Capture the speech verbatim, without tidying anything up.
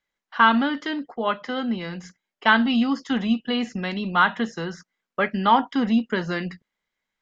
Hamilton quaternions can be used to replace many matrices, but not to represent